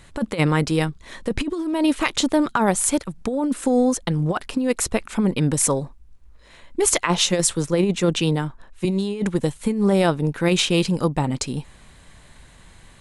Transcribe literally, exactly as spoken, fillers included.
But there, my dear, the people who manufacture them are a set of born fools, and what can you expect from an imbecile? Mister Ashurst was Lady Georgina, veneered with a thin layer of ingratiating urbanity.